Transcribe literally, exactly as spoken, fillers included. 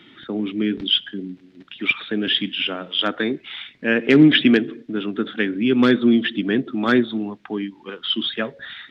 são os meses que, que os recém-nascidos já, já têm. É um investimento da Junta de Freguesia, mais um investimento, mais um apoio social